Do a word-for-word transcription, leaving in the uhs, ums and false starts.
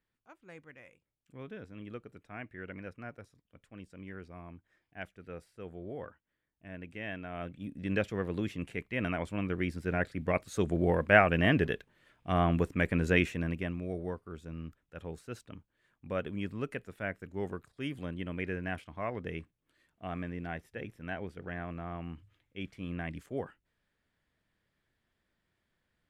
of Labor Day. Well, it is. And when you look at the time period, I mean, that's not, that's twenty-some years um after the Civil War. And again, uh, you, the Industrial Revolution kicked in, and that was one of the reasons that actually brought the Civil War about and ended it um, with mechanization and, again, more workers in that whole system. But when you look at the fact that Grover Cleveland, you know, made it a national holiday um, in the United States, and that was around um, eighteen ninety-four.